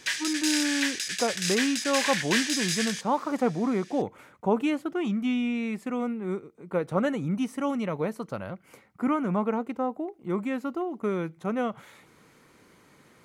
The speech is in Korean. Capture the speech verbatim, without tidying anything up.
분들 그러니까 메이저가 뭔지도 이제는 정확하게 잘 모르겠고 거기에서도 인디스러운 으, 그러니까 전에는 인디스러운이라고 했었잖아요. 그런 음악을 하기도 하고 여기에서도 그 전혀